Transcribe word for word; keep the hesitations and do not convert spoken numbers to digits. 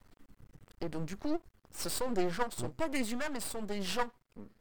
Et donc du coup, ce sont des gens, ce ne sont pas des humains, mais ce sont des gens.